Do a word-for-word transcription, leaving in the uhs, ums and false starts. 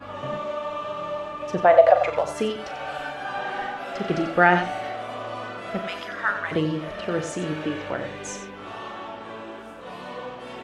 So find a comfortable seat, take a deep breath, and make your heart ready to receive these words.